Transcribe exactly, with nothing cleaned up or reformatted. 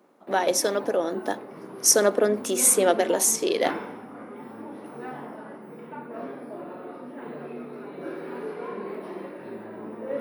Vai, sono pronta. Sono prontissima per la sfida.